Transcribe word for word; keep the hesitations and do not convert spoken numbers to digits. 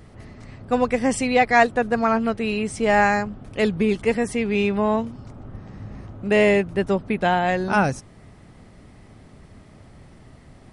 como que recibía cartas de malas noticias, el bill que recibimos de, de tu hospital. Ah,